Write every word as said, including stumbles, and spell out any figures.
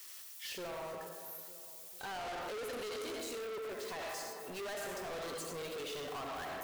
Schlag. Um, it was envisioned to protect U S intelligence communication online.